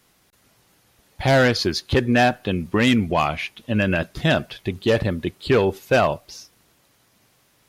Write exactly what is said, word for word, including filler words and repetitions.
Paris is kidnapped and brainwashed in an attempt to get him to kill Phelps.